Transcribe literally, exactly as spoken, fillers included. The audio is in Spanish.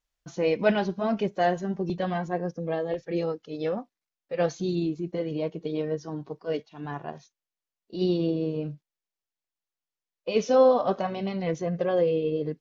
sé, bueno, supongo que estás un poquito más acostumbrada al frío que yo, pero sí, sí te diría que te lleves un poco de chamarras. Y eso, o también en el centro del